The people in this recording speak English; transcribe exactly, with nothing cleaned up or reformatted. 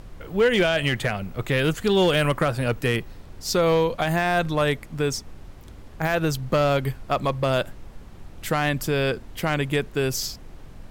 where are you at in your town? Okay, let's get a little Animal Crossing update. So I had like this, I had this bug up my butt, trying to trying to get this